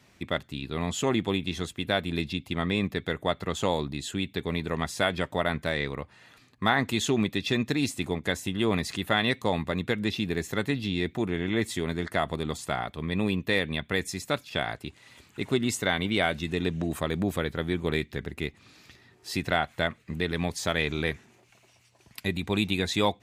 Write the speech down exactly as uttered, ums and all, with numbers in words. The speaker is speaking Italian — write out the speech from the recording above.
di partito. Non solo i politici ospitati illegittimamente per quattro soldi, suite con idromassaggio a quaranta euro, ma anche i summit centristi con Castiglione, Schifani e compagni per decidere strategie e pure l'elezione del capo dello Stato, menù interni a prezzi stacciati e quegli strani viaggi delle bufale, bufale tra virgolette perché si tratta delle mozzarelle. E di politica si occupa